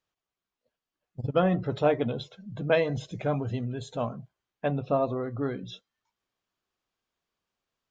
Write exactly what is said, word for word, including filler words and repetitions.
The main protagonist demands to come with him this time, and the father agrees.